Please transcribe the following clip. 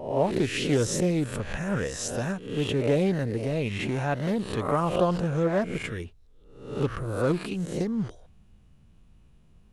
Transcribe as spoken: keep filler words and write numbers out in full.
If she essayed for Paris that which again and again she had meant to graft onto her repertory, the provoking thimble.